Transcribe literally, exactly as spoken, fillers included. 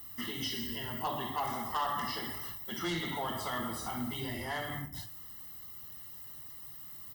in a public-private partnership between the Court Service and B A M.